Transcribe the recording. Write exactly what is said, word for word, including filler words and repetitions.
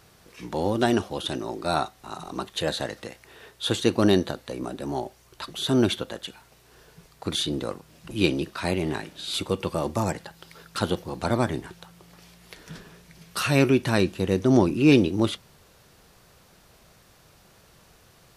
膨大な放射能がまき散らされて、そしてごねん経った今でもたくさんの人たちが苦しんでおる。家に帰れない、仕事が奪われたと、家族がバラバラになった。帰りたいけれども家にもし